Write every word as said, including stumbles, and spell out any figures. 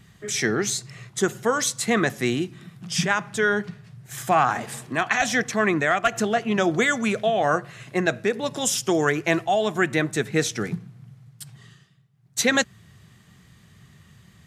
Scriptures to First Timothy chapter five. Now, as you're turning there, I'd like to let you know where we are in the biblical story and all of redemptive history. Timothy